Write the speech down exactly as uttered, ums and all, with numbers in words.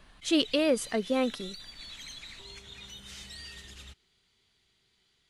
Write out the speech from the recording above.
She is a Yankee.